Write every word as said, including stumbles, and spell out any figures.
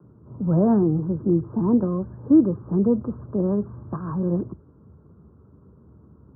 Wearing his new sandals, he descended the stairs silently.